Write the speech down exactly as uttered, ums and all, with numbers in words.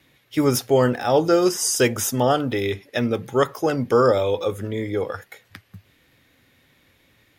He was born Aldo Sigismondi in the Brooklyn borough of New York.